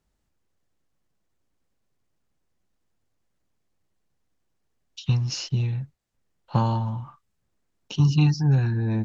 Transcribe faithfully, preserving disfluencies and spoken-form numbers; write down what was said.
天蝎，哦，天蝎是